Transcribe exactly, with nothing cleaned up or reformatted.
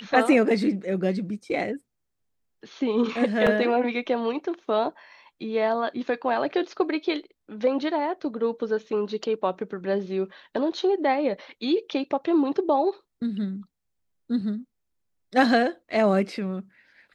Assim, Fã? eu gosto de, eu gosto de B T S. Sim, eu tenho Aham. uma amiga que é muito fã, e ela e foi com ela que eu descobri que ele vem direto grupos, assim, de K-pop para o Brasil. Eu não tinha ideia. E K-pop é muito bom. Uhum. Uhum. Aham. É ótimo.